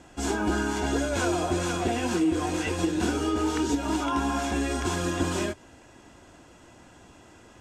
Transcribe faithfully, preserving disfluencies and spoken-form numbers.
And we gon' make you lose your mind.